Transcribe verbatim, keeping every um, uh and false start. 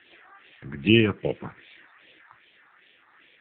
Где я, папа?